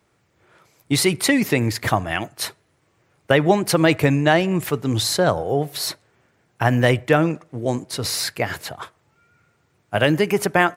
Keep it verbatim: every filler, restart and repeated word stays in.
You see, two things come out. They want to make a name for themselves, and they don't want to scatter. I don't think it's about